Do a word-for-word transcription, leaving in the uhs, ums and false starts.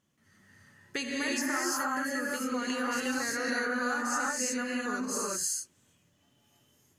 Pigments found in the floating body of the Ferro-Loroa succinum course.